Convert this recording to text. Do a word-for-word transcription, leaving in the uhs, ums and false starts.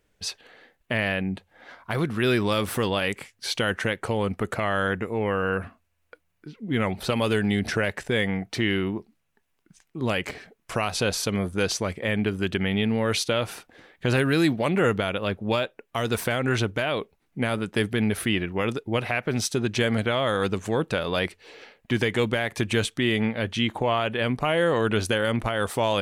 And I would really love for like Star Trek colon Picard or, you know, some other new Trek thing to like process some of this like end of the Dominion War stuff. Because I really wonder about it. Like, what are the Founders about now that they've been defeated? What are the, what happens to the Jem'Hadar or the Vorta? Like, do they go back to just being a G-Quad empire, or does their empire fall